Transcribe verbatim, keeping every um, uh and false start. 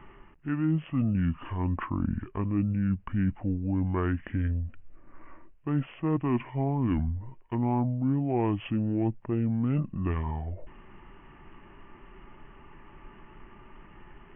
It is a new country and a new people we're making. They said at home, and I'm realizing what they meant now.